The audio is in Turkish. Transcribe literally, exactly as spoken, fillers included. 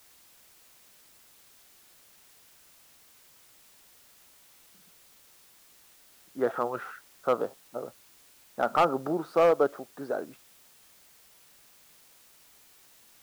Yaşamış. Tabii. Tabii. Ya kanka Bursa da çok güzel bir